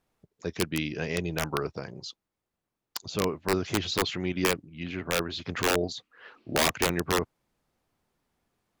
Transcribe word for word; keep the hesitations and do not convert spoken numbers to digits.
It could be any number of things. So for the case of social media, use your privacy controls, lock down your profile.